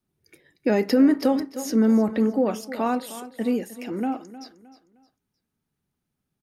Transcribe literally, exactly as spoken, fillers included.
Jag är tummetott som är Mårten Gåskarls reskamrat.